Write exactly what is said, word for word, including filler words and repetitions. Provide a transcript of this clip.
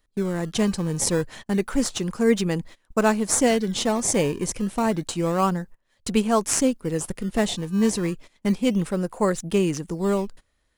You are a gentleman, sir, and a Christian clergyman. What I have said and shall say is confided to your honour, to be held sacred as the confession of misery, and hidden from the coarse gaze of the world.